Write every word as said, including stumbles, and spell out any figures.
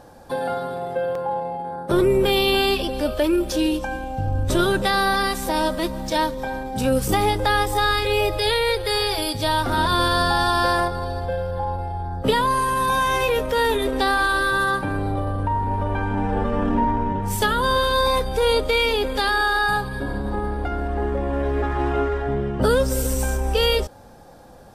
उनमें एक पंछी छोटा सा बच्चा जो सहता सारे दर्द जहां, प्यार करता साथ देता उसके